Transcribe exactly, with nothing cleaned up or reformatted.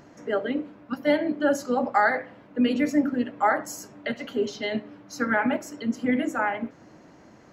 building. Within the School of Art, the majors include arts, education, ceramics, interior design,